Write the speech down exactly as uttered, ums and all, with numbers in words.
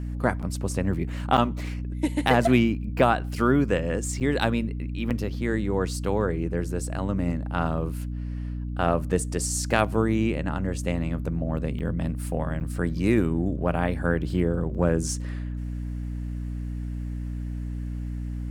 crap, I'm supposed to interview. Um, as we got through this, here, I mean, even to hear your story, there's this element of of this discovery and understanding of the more that you're meant for. And for you, what I heard here was